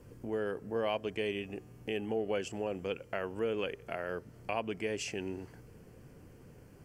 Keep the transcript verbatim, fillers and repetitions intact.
We're, we're obligated in more ways than one, but our really, our obligation